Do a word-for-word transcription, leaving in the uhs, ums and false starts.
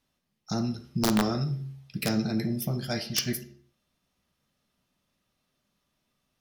An-Numan begann eine umfangreiche Schrift